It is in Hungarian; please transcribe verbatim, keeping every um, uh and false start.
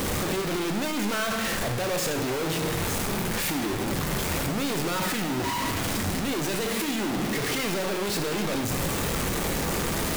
hogy nézd már, hát beleszedi, hogy fiú. Nézd már, fiú. Nézd, ez egy fiú. Csak képzeld el, hogy micsoda rivalizál.